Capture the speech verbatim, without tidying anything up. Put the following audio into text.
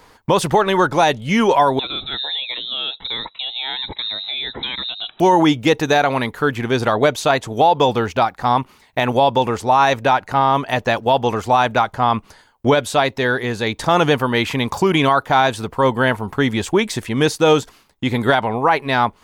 Most importantly, we're glad you are with us. Before we get to that, I want to encourage you to visit our websites, wall builders dot com and wall builders live dot com. At that wall builders live dot com website, there is a ton of information, including archives of the program from previous weeks. If you missed those, you can grab them right now